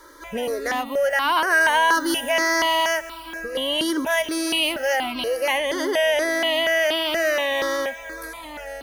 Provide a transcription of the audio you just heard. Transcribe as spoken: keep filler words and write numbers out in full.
நிலவுலாவிய நீர்மலி வணிகள்